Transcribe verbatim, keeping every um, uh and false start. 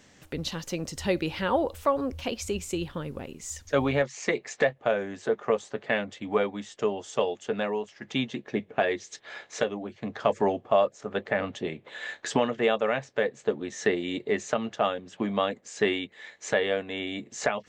Been chatting to Toby Howe from K C C Highways. So we have six depots across the county where we store salt, and they're all strategically placed so that we can cover all parts of the county. Because one of the other aspects that we see is sometimes we might see, say, only South